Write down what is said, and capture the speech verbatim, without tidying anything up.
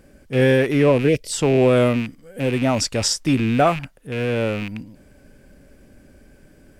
Eh, I övrigt så eh, är det ganska stilla. Eh,